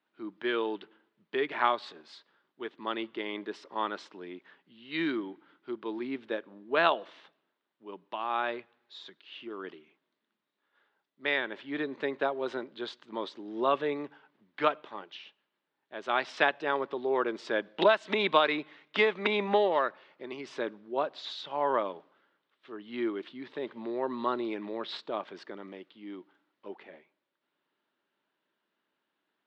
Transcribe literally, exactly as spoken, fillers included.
who build big houses with money gained dishonestly, you who believe that wealth will buy security. Man, if you didn't think that wasn't just the most loving gut punch, as I sat down with the Lord and said, bless me, buddy, give me more. And he said, what sorrow for you if you think more money and more stuff is going to make you okay.